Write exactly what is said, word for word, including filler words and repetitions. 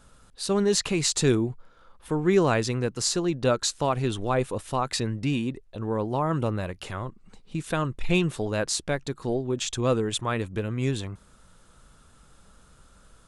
So in this case too, for realizing that the silly ducks thought his wife a fox indeed and were alarmed on that account, he found painful that spectacle which to others might have been amusing.